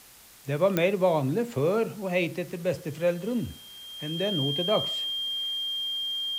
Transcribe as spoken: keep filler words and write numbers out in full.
Det var mer vanlig før å heite etter besteforeldrene enn det er nå til dags.